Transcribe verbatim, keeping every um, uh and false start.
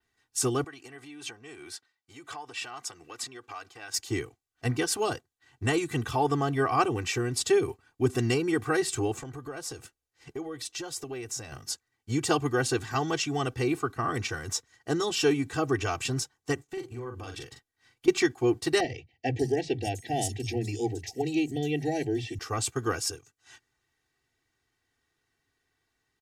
Celebrity interviews or news, you call the shots on what's in your podcast queue. And guess what? Now you can call them on your auto insurance too with the Name Your Price tool from Progressive. It works just the way it sounds. You tell Progressive how much you want to pay for car insurance, and they'll show you coverage options that fit your budget. Get your quote today at Progressive dot com to join the over twenty-eight million drivers who trust Progressive.